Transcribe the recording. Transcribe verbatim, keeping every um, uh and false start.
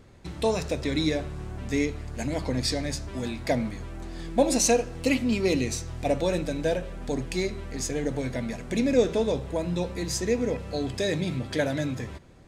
toda esta teoría de las nuevas conexiones o el cambio. Vamos a hacer tres niveles para poder entender por qué el cerebro puede cambiar. Primero de todo, cuando el cerebro, o ustedes mismos claramente,